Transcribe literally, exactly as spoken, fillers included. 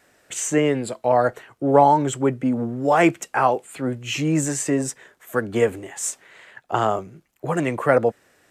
sins, our wrongs would be wiped out through Jesus's forgiveness. Um, what an incredible